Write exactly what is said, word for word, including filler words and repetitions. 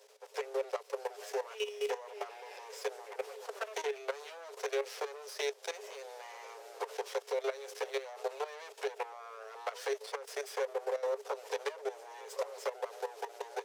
vengo andato en Volkswagen y el año anterior fueron siete, porque fue todo el año, este llegamos nueve, pero a la fecha sí se ha logrado contener, desde estamos hablando de